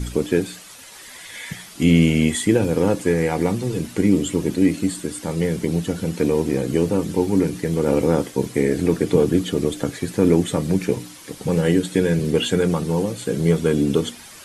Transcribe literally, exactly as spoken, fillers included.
coches. Y sí, la verdad, eh, hablando del Prius, lo que tú dijiste también, que mucha gente lo odia, yo tampoco lo entiendo, la verdad, porque es lo que tú has dicho, los taxistas lo usan mucho. Bueno, ellos tienen versiones más nuevas, el mío es del dos